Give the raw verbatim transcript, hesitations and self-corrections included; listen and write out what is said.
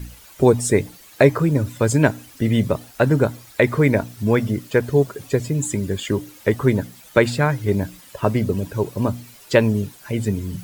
ꯄꯣꯠꯁꯦ ꯑꯩꯈꯣꯏꯅ ꯐꯖꯅ ꯄꯤꯕꯤꯕ ꯑꯗꯨꯒ ꯑꯩꯈꯣꯏꯅ ꯃꯣꯏꯒꯤ ꯆꯠꯊꯣꯛ ꯆꯠꯁꯤꯟꯁꯤꯡꯗꯁꯨ ꯑꯩꯈꯣꯏꯅ ꯄꯩꯁꯥ ꯍꯦꯟꯅ ꯊꯥꯕꯤꯕ ꯃꯊꯧ ꯑꯃ ꯆꯪꯏ ꯍꯥꯏꯖꯅꯤꯡꯏ꯫